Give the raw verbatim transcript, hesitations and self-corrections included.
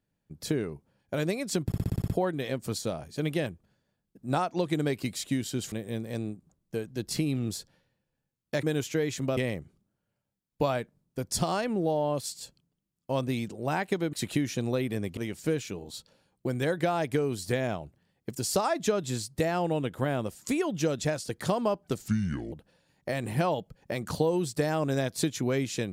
too. And I think it's important to emphasize, and again, not looking to make excuses for in, in the, the team's administration by the game, but the time lost on the lack of execution late in the, the officials, when their guy goes down, if the side judge is down on the ground, the field judge has to come up the field and help and close down in that situation